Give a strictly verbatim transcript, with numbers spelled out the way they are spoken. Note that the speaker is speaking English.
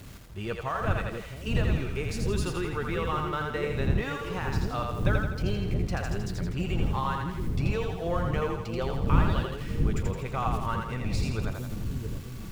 Be a part of it. E W exclusively revealed on Monday the new cast of thirteen contestants competing on Deal or No Deal Island, which will kick off on N B C with a